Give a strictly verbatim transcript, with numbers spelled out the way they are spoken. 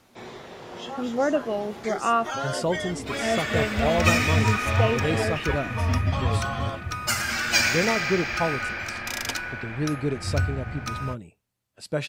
Convertibles were offered. Consultants that suck up all that money, they suck it up. They're not good at politics, but they're really good at sucking up people's money, especially